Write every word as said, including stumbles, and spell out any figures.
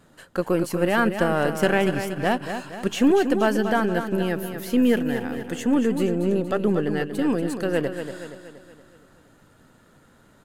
какой-нибудь вариант а, террорист, да? Почему эта база данных не всемирная? Почему люди не подумали на эту тему и не сказали...